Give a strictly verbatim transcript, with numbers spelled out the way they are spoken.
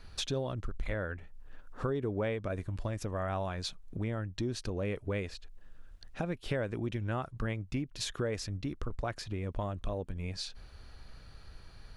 Still unprepared, hurried away by the complaints of our allies, we are induced to lay it waste. Have a care that we do not bring deep disgrace and deep perplexity upon Peloponnese.